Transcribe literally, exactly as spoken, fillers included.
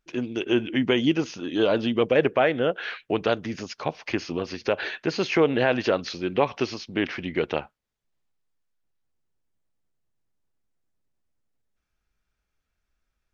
in, in, über jedes, also über beide Beine und dann dieses Kopfkissen, was ich da, das ist schon herrlich anzusehen. Doch, das ist ein Bild für die Götter.